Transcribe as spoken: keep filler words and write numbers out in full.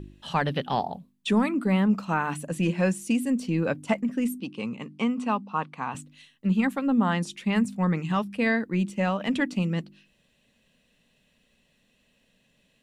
part of it all. Join Graham Class as he hosts Season two of Technically Speaking, an Intel podcast, and hear from the minds transforming healthcare, retail, entertainment,